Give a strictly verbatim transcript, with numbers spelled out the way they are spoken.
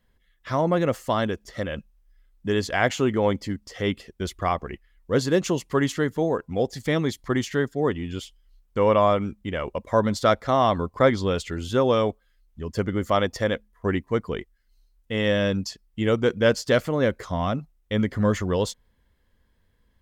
How am I going to find a tenant that is actually going to take this property? Residential is pretty straightforward. Multifamily is pretty straightforward. You just throw it on, you know, apartments dot com or Craigslist or Zillow. You'll typically find a tenant pretty quickly. And, you know, that that's definitely a con in the commercial real estate.